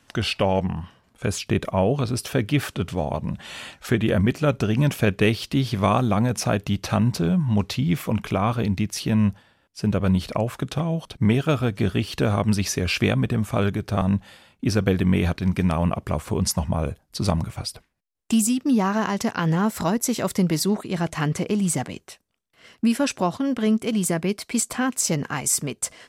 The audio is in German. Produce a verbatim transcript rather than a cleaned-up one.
gestorben. Fest steht auch, es ist vergiftet worden. Für die Ermittler dringend verdächtig war lange Zeit die Tante. Motiv und klare Indizien sind aber nicht aufgetaucht. Mehrere Gerichte haben sich sehr schwer mit dem Fall getan. Isabel de May hat den genauen Ablauf für uns nochmal zusammengefasst. Die sieben Jahre alte Anna freut sich auf den Besuch ihrer Tante Elisabeth. Wie versprochen bringt Elisabeth Pistazieneis mit,